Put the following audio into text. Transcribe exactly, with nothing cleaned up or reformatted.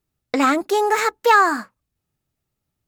ランキング発表。